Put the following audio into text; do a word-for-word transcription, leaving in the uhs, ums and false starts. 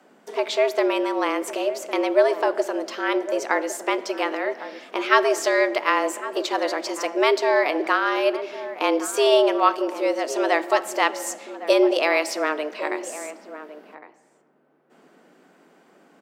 Pictures, they're mainly landscapes, and they really focus on the time that these artists spent together and how they served as each other's artistic mentor and guide, and seeing and walking through the, some of their footsteps in the area surrounding Paris.